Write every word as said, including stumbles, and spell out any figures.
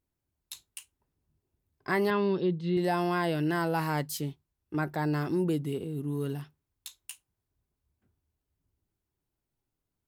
Anyanwụ ejirila nwayọọ na-alaghachi maka na mgbede eruola.